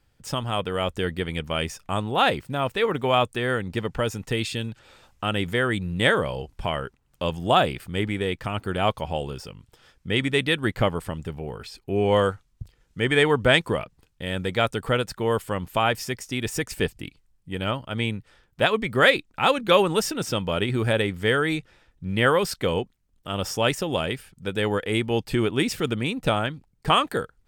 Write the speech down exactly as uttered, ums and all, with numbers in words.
somehow they're out there giving advice on life. Now, if they were to go out there and give a presentation on a very narrow part of life, maybe they conquered alcoholism, maybe they did recover from divorce, or maybe they were bankrupt and they got their credit score from five sixty to six fifty, you know? I mean, that would be great. I would go and listen to somebody who had a very narrow scope on a slice of life that they were able to, at least for the meantime, conquer.